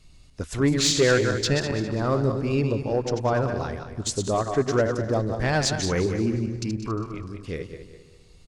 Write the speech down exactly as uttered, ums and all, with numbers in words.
The three stared intently down the beam of ultraviolet light, which the doctor directed down the passageway leading deeper in the cave.